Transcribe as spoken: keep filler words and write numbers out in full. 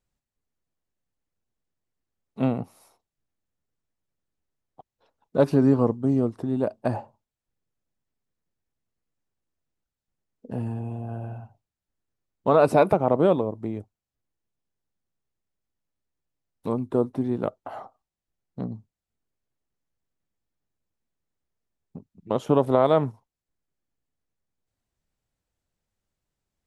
امم الأكلة دي غربية قلت لي لأ. آه. وأنا سألتك عربية ولا غربية؟ وأنت قلت لي لأ. مم. مشهورة في العالم.